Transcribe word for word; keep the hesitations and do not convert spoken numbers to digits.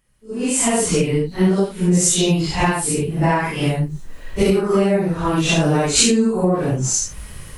Louise hesitated and looked from Miss Jane to Patsy and back again. They were glaring upon each other like two Gorgons.